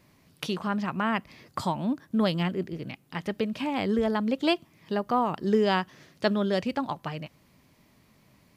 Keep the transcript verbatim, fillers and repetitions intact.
ขีดความสามารถของหน่วยงานอื่นๆเนี่ยอาจจะเป็นแค่เรือลำเล็กๆแล้วก็เรือจำนวนเรือที่ต้องออกไปเนี่ย